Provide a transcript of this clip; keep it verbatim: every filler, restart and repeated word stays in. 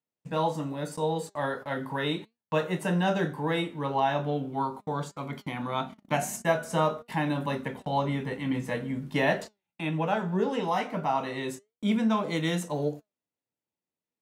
bells and whistles are, are great, but it's another great, reliable workhorse of a camera that steps up kind of like the quality of the image that you get. And what I really like about it is, even though it is a